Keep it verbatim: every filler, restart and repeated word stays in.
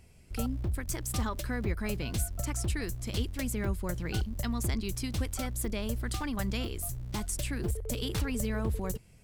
For tips to help curb your cravings, text TRUTH to eight three zero four three and we'll send you two Twit tips a day for twenty-one days. That's TRUTH to eight three zero four three.